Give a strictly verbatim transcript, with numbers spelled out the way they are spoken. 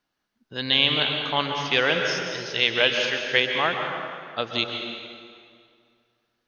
The name Conference is a registered trademark of the